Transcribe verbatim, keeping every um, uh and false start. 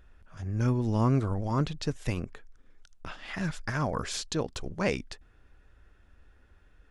I no longer wanted to think. A half hour still to wait.